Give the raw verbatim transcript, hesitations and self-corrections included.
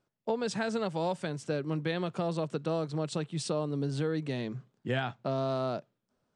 Ole Miss has enough offense that when Bama calls off the dogs, much like you saw in the Missouri game, yeah, uh,